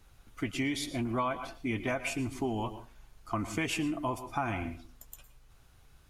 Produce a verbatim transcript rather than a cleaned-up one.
produce and write the adaptation for Confession of Pain.